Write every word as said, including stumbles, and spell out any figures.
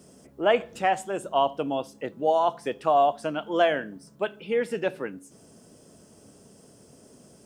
Like Tesla's Optimus, it walks, it talks, and it learns. But here's the difference.